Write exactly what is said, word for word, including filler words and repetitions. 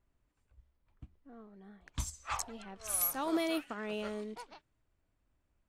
Oh, nice. We have so many friends.